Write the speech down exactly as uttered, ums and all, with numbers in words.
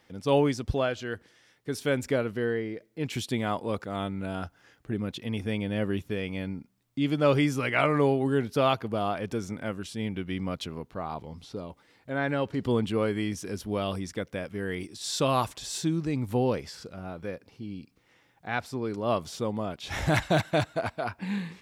And it's always a pleasure because Fenn's got a very interesting outlook on uh, pretty much anything and everything. And even though he's like, I don't know what we're going to talk about, it doesn't ever seem to be much of a problem. So, and I know people enjoy these as well. He's got that very soft, soothing voice uh, that he absolutely loves so much.